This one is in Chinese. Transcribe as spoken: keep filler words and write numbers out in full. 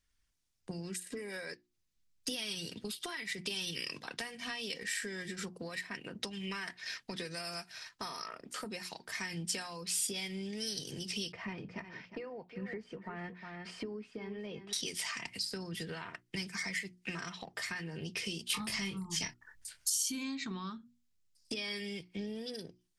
不是电影，不算是电影吧，但它也是就是国产的动漫，我觉得呃特别好看，叫《仙逆》，你可以看一看。因为我平时喜欢修仙类题材，所以我觉得啊那个还是蛮好看的，你可以去看一下。仙什么？仙逆。